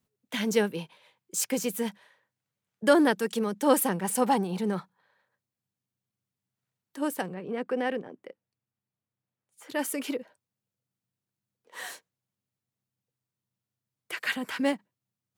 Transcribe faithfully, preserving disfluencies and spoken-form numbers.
誕生日、祝日、どんな時も父さんがそばにいるの。父さんがいなくなるなんて辛すぎる。だからダメ。